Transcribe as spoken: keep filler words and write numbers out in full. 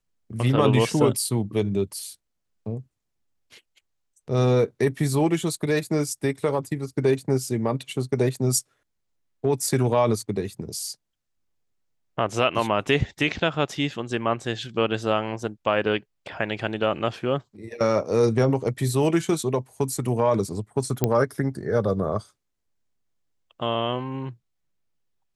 Wie man die Schuhe Unterbewusste. zubindet. Ja. Äh, episodisches Gedächtnis, deklaratives Gedächtnis, semantisches Gedächtnis, prozedurales Gedächtnis. Also sag Ich, nochmal, de deklarativ und semantisch würde ich sagen, sind beide keine Kandidaten dafür. ja, äh, wir haben noch episodisches oder prozedurales. Also prozedural klingt eher danach. Ähm,